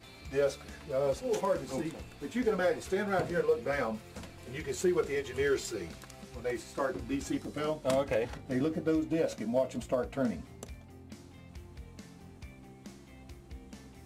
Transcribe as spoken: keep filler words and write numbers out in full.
desk. Uh, it's a little hard to see, but you can imagine, stand right here and look down, and you can see what the engineers see when they start the D C propel. Oh, okay. They look at those discs and watch them start turning.